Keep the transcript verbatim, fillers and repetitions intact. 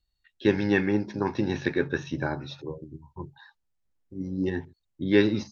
que a minha mente não tinha essa capacidade. Isto, é, e, eh, e é isso.